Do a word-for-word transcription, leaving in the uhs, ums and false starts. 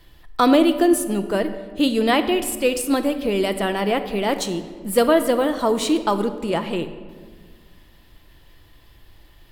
American snooker ही United स्टेट्समध्ये खेळल्या जाणाऱ्या खेळाची जवळजवळ हौशी आवृत्ती आहे.